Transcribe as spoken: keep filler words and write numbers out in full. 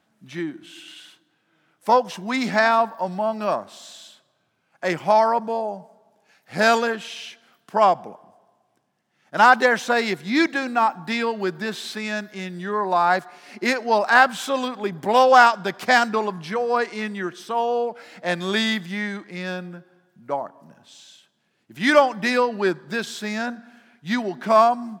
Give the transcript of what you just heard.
Jews. Folks, we have among us a horrible, hellish problem. And I dare say if you do not deal with this sin in your life, it will absolutely blow out the candle of joy in your soul and leave you in darkness. If you don't deal with this sin, you will come